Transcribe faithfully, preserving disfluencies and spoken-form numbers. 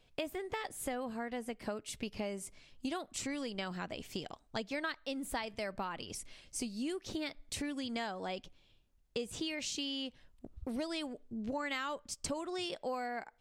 Isn't that so hard as a coach because you don't truly know how they feel? Like, you're not inside their bodies. So you can't truly know, like, is he or she really worn out totally, or